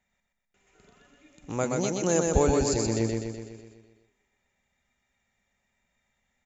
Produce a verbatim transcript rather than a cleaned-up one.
Магнитное поле Земли.